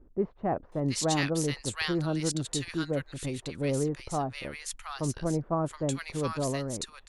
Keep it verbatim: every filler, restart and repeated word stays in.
This chap sends this round chap a list of two hundred fifty recipes at various prices, from twenty-five cents to a dollar each.